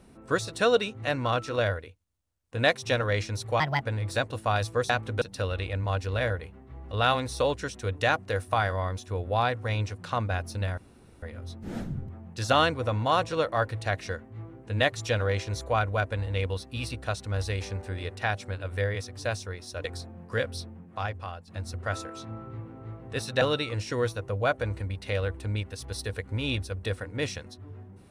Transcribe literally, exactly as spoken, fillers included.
Versatility and modularity. The next generation squad weapon exemplifies versatility and modularity, allowing soldiers to adapt their firearms to a wide range of combat scenarios. Designed with a modular architecture, the next generation squad weapon enables easy customization through the attachment of various accessories such as grips, bipods, and suppressors. This ability ensures that the weapon can be tailored to meet the specific needs of different missions,